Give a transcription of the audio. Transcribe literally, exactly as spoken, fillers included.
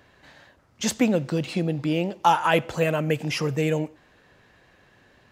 just being a good human being, I, I plan on making sure they don't